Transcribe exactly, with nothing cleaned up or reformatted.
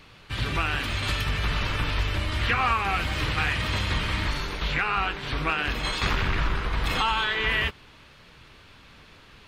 You're mine. God's mine. God's mine. I am.